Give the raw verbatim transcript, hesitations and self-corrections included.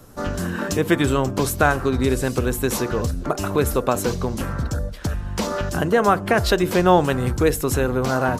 In effetti sono un po' stanco di dire sempre le stesse cose, ma questo passa il convento. Andiamo a caccia di fenomeni, questo serve una radio.